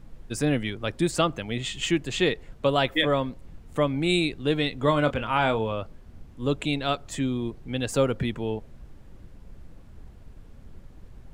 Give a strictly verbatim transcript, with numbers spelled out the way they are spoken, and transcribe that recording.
this interview. Like, do something. We should shoot the shit. But like yeah. from from me living, growing up in Iowa, looking up to Minnesota people,